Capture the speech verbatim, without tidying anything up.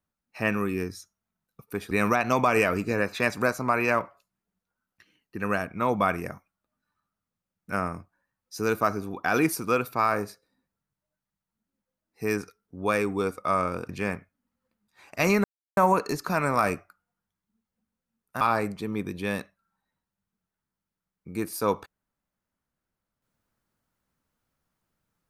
Henry is officially didn't rat nobody out. He got a chance to rat somebody out. Didn't rat nobody out. Uh, solidifies his at least solidifies his way with uh Jen. And you know what? It's kind of like I Jimmy the Gent gets so